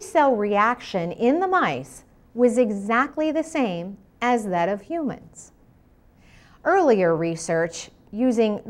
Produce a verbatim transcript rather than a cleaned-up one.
cell reaction in the mice was exactly the same as that of humans. Earlier research using